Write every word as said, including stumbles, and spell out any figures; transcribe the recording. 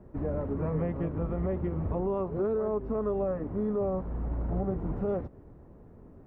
Does that make it, does it make it a little better on tunnel light, you know, wanted to touch.